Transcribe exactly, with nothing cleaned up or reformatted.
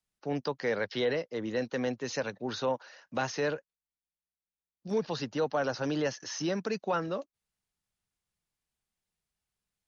punto que refiere, evidentemente ese recurso va a ser muy positivo para las familias, siempre y cuando